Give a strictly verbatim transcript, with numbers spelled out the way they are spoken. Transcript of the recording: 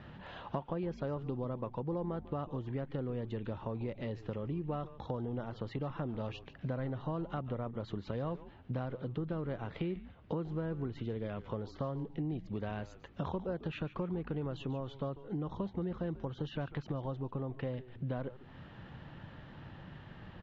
آقای سیاف دوباره به کابل آمد و عضویت لوی جرگه های اضطراری و قانون اساسی را هم داشت. در این حال عبدالرب رسول سیاف در دو دور اخیر عضو ولسی جرگه افغانستان نیز بوده است. خب تشکر میکنیم از شما استاد. نخست ما میخوایم پرسش را قسم آغاز بکنم که در